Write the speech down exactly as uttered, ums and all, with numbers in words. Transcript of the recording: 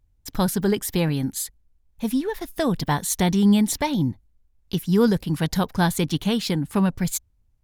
possible experience. Have you ever thought about studying in Spain? If you're looking for a top-class education from a prestigious